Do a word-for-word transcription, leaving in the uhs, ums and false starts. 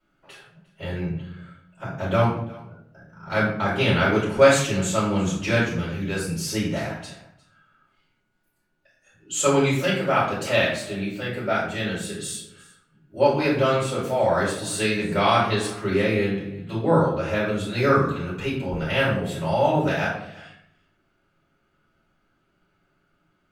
And I I don't I again, I would question someone's judgment who doesn't see that. So when you think about the text and you think about Genesis, what we have done so far is to see that God has created the world, the heavens and the earth, and the people and the animals and all of that.